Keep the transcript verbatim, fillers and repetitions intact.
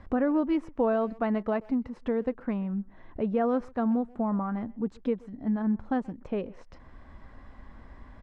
Butter will be spoiled by neglecting to stir the cream. A yellow scum will form on it, which gives it an unpleasant taste.